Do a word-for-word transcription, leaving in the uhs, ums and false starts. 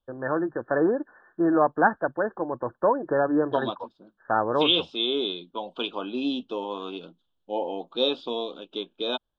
mejor dicho, freír, y lo aplasta pues como tostón y queda bien Como rico, tostado. Sí, sabroso. sí, con frijolitos y- o, o queso, eh, que queda